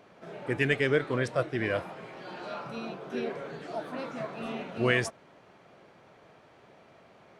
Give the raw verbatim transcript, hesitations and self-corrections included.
que tiene que ver con esta actividad. ¿Qué, qué ofrece? ¿Qué, qué... Pues